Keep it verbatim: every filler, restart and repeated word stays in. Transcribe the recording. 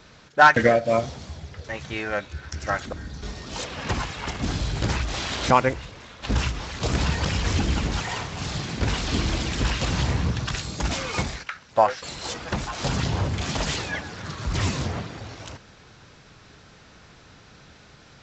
Back. I got that. Thank you. Uh, Taunting. Boss.